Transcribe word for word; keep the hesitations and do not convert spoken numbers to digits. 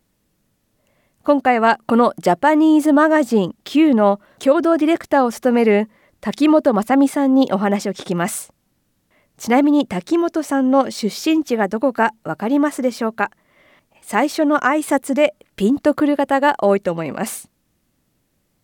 今回はこのジャパニーズマガジン Q の共同ディレクターを務める滝本雅美さんにお話を聞きます。ちなみに滝本さんの出身地がどこかわかりますでしょうか。最初の挨拶でピンとくる方が多いと思います。